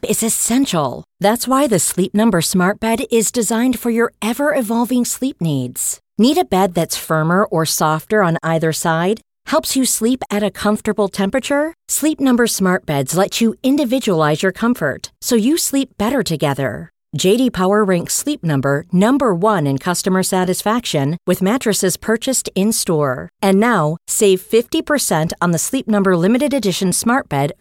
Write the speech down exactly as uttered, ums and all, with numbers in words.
is essential. That's why the Sleep Number Smart Bed is designed for your ever-evolving sleep needs. Need a bed that's firmer or softer on either side? Helps you sleep at a comfortable temperature? Sleep Number Smart Beds let you individualize your comfort, so you sleep better together. J D Power ranks Sleep Number number one in customer satisfaction with mattresses purchased in-store. And now, save fifty percent on the Sleep Number Limited Edition Smart Bed